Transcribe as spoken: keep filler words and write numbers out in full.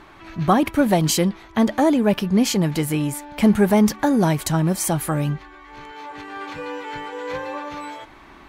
Bite prevention and early recognition of disease can prevent a lifetime of suffering.